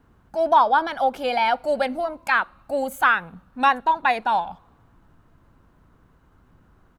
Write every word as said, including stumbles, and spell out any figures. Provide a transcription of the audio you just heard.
กูบอกว่ามันโอเคแล้วกูเป็นผู้กำกับกูสั่งมันต้องไปต่อ